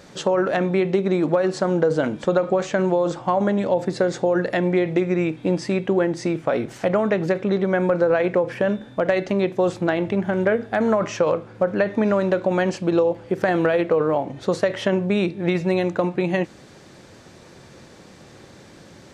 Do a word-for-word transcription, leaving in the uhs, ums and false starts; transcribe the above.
hold M B A degree while some doesn't. So the question was, how many officers hold M B A degree in C two and C five? I don't exactly remember the right option, but I think it was nineteen hundred. I'm not sure, but let me know in the comments below if I am right or wrong. So section B, reasoning and comprehension.